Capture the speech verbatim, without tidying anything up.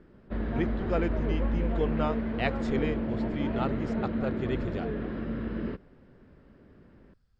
মৃত্যুকালে তিনি তিন কন্যা, এক ছেলে ও স্ত্রী নার্গিস আক্তারকে রেখে যান।